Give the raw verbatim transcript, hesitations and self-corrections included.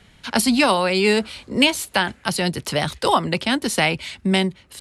Alltså jag är ju nästan, alltså jag är inte tvärtom, det kan jag inte säga, men